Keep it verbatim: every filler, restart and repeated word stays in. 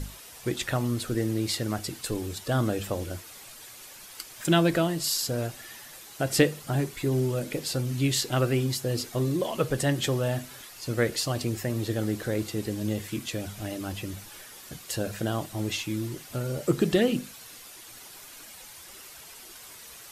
which comes within the Cinematic Tools download folder. For now though guys, uh, that's it. I hope you'll uh, get some use out of these. There's a lot of potential there. Some very exciting things are going to be created in the near future, I imagine. But uh, for now, I wish you uh, a good day.